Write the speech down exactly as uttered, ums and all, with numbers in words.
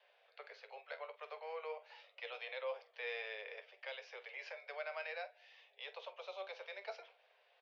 que se cumpla con los protocolos, que los dineros este, fiscales se utilicen de buena manera, y estos son procesos que se tienen que hacer.